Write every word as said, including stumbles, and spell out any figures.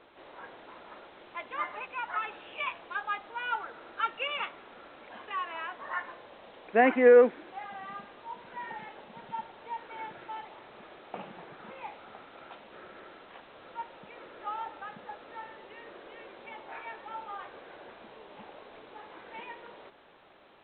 And don't pick up my shit on my flowers again, fat ass. Thank you.